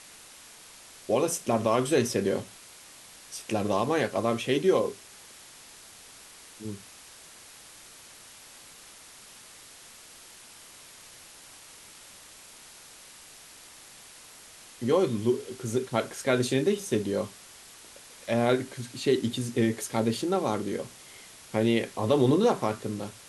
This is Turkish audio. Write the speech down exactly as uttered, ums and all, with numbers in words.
Bu arada Sith'ler daha güzel hissediyor. Sith'ler daha manyak. Adam şey diyor. "Hı, yo, Lu- kız, kız kardeşini de hissediyor. Eğer kız, şey ikiz e, kız kardeşin de var diyor. Hani adam onun da farkında.